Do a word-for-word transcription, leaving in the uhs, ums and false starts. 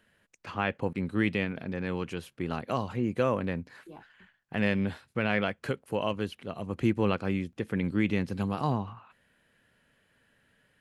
type of ingredient, and then it will just be like, oh, here you go. And then yeah. and then when I like cook for others, other people, like I use different ingredients, and I'm like, oh,